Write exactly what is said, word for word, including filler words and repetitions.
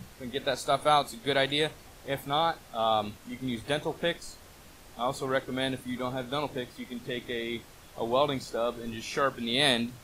can get that stuff out, it's a good idea. If not, um, you can use dental picks. I also recommend if you don't have dental picks, you can take a, a welding stub and just sharpen the end